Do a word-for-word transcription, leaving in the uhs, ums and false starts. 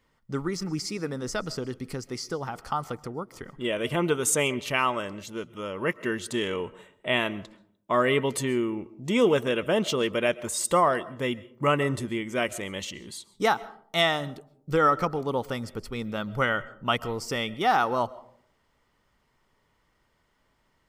The reason we see them in this episode is because they still have conflict to work through. Yeah, they come to the same challenge that the Richters do and are able to deal with it eventually, but at the start, they run into the exact same issues. Yeah, and there are a couple little things between them where Michael's saying, yeah, well,